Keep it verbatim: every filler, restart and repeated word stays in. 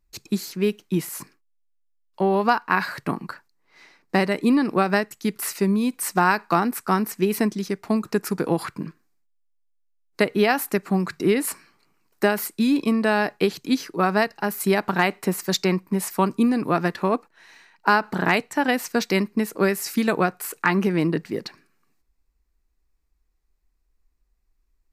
Ich-Weg ist. Aber Achtung! Bei der Innenarbeit gibt es für mich zwei ganz, ganz wesentliche Punkte zu beachten. Der erste Punkt ist, dass ich in der Echt-Ich-Arbeit ein sehr breites Verständnis von Innenarbeit habe, ein breiteres Verständnis, als vielerorts angewendet wird.